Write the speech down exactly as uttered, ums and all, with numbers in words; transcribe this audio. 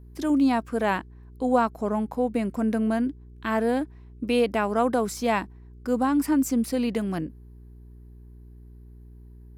रौनियाफोरा औवा खरंखौ बेंखनदोंमोन आरो बे दावराव दावसिया गोबां सानसिम सोलिदोंमोन।